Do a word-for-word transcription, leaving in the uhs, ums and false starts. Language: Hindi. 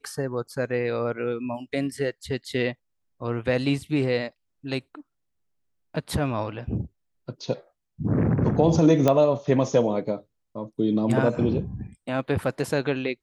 लेक्स है बहुत सारे, और माउंटेन्स है अच्छे अच्छे, और वैलीज भी है। लाइक अच्छा माहौल है। अच्छा, तो कौन सा लेक ज्यादा फेमस है वहाँ का? आप कोई नाम बताते यहाँ मुझे? यहाँ पे फतेह सागर लेक